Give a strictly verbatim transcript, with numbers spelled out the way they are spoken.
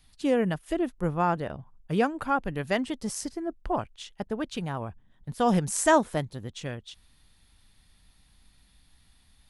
Here, in a fit of bravado, a young carpenter ventured to sit in the porch at the witching hour, and saw himself enter the church.